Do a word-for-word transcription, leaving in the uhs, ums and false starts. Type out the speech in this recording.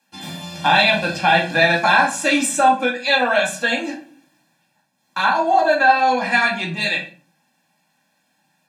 I am the type that if I see something interesting, I want to know how you did it.